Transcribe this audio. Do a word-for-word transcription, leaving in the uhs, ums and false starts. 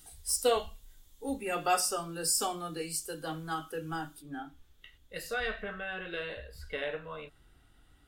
Stop! Ou bien basson le sonno de ista damnate macchina. E sai a premere le schermo in